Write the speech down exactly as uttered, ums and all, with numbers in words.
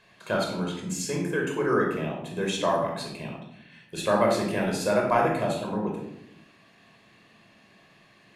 Customers can sync their Twitter account to their Starbucks account. The Starbucks account is set up by the customer with